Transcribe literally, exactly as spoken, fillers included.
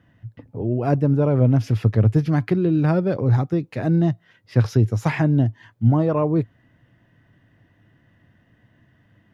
وآدم درايفر نفس الفكرة، تجمع كل هذا وتعطيك كأنه شخصيته. صح أنه ما يراويك